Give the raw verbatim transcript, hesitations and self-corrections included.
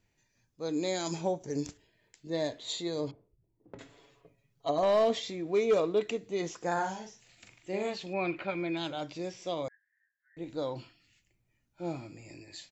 But now I'm hoping that she'll... Oh, she will. Look at this, guys. There's one coming out. I just saw it. Where'd it go? Oh, man, this...